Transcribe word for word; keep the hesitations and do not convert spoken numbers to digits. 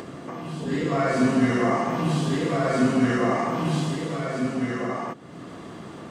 Realize no mirror. Realize no mirror. Realize no mirror.